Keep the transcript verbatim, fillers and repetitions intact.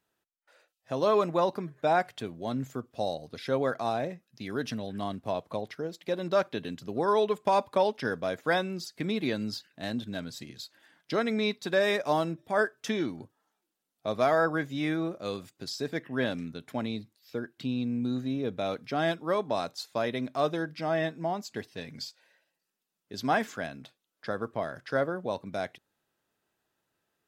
Hello and welcome back to One for Paul, the show where I, the original non-pop culturist, get inducted into the world of pop culture by friends, comedians, and nemeses. Joining me today on part two of our review of Pacific Rim, the twenty thirteen movie about giant robots fighting other giant monster things, is my friend, Trevor Parr. Trevor, welcome back. To-